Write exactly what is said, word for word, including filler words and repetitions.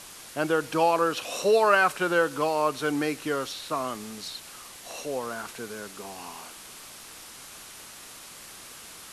and their daughters whore after their gods, and make your sons whore after their gods.